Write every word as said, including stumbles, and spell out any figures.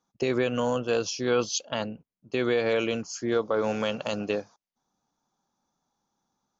They were known as Shuars and they were held in fear by women and their